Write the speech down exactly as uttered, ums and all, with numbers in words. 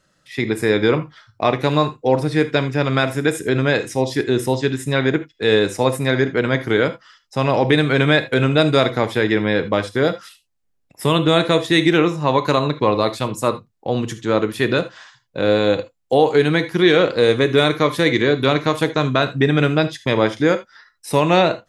Şu şekilde seyrediyorum. Arkamdan orta şeritten bir tane Mercedes önüme sol, şe- e, sol şeride sinyal verip e, sola sinyal verip önüme kırıyor. Sonra o benim önüme önümden döner kavşağa girmeye başlıyor. Sonra döner kavşaya giriyoruz. Hava karanlık bu arada. Akşam saat on buçuk civarı bir şeydi. Ee, o önüme kırıyor e, ve döner kavşağa giriyor. Döner kavşaktan ben benim önümden çıkmaya başlıyor. Sonra